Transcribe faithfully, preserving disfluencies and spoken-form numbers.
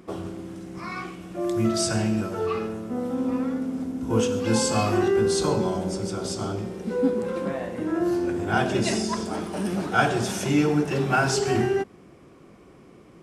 me to sing a portion of this song. It's been so long since I sung it. And I just, I just feel within my spirit